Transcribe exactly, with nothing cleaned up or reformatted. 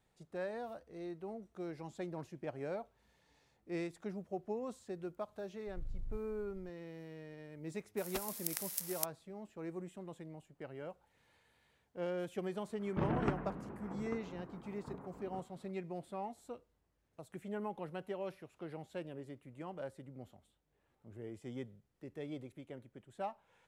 Et donc euh, j'enseigne dans le supérieur. Et ce que je vous propose, c'est de partager un petit peu mes, mes expériences et mes considérations sur l'évolution de l'enseignement supérieur, euh, sur mes enseignements, et en particulier, j'ai intitulé cette conférence « Enseigner le bon sens », parce que finalement, quand je m'interroge sur ce que j'enseigne à mes étudiants, bah, c'est du bon sens. Donc je vais essayer de détailler et d'expliquer un petit peu tout ça.